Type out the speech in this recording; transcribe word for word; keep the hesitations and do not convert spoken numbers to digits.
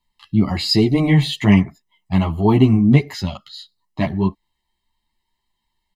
You are saving your strength and avoiding mix-ups that will